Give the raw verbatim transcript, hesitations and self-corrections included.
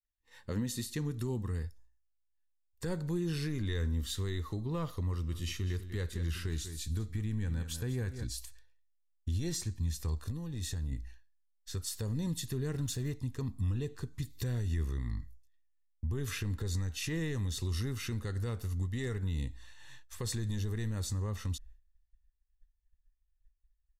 а вместе с тем и доброе. Так бы и жили они в своих углах, а может быть еще лет пять или шесть до перемены обстоятельств, если б не столкнулись они с отставным титулярным советником Млекопитаевым, бывшим казначеем и служившим когда-то в губернии, в последнее же время основавшим